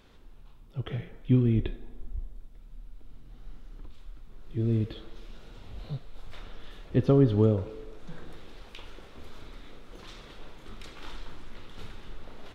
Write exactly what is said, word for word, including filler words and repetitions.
Okay, you lead. You lead. It's always Will.